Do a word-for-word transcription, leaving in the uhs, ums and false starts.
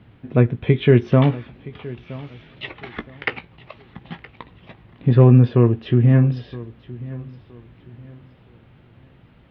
like the picture itself. He's holding the sword with two hands.